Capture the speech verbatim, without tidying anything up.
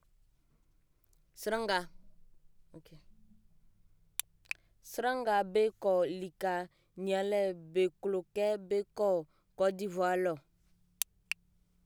Serangga serangga beko lika niale bekolokɛ beko Cote d'Ivoire lo.